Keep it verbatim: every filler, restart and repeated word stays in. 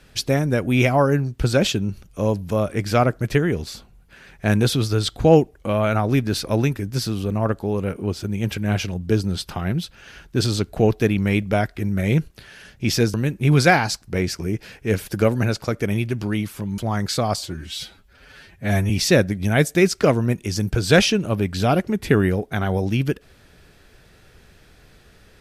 understand that we are in possession of uh, exotic materials. And this was this quote, uh, and I'll leave this, I'll link it. This is an article that was in the International Business Times. This is a quote that he made back in May. He says, he was asked, basically, if the government has collected any debris from flying saucers. And he said, the United States government is in possession of exotic material, and I will leave it